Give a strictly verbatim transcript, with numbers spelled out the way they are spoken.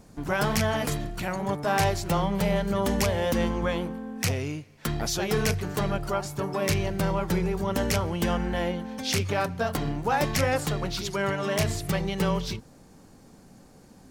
Brown eyes, caramel thighs, long hair, no wedding ring. Hey, I saw you looking from across the way, and now I really wanna know your name. She got the mm, white dress when she's wearing less, man, you know she